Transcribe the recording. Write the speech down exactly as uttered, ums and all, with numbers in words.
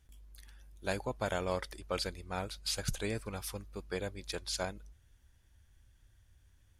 L'aigua per a l'hort i pels animals s'extreia d'una font propera mitjançant